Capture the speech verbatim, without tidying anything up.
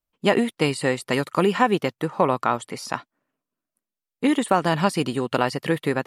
ja yhteisöistä, jotka oli hävitetty holokaustissa. Yhdysvaltain hasidijuutalaiset ryhtyivät